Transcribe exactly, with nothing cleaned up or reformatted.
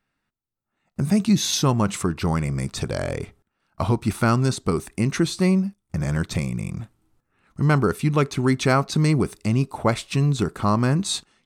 And thank you so much for joining me today. I hope you found this both interesting and entertaining. Remember, if you'd like to reach out to me with any questions or comments,